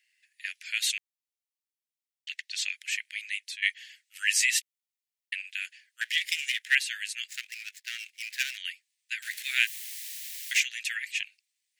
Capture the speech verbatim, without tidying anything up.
our personal discipleship. We need to resist, and uh, rebuking the oppressor is not something that's done internally. That requires social interaction.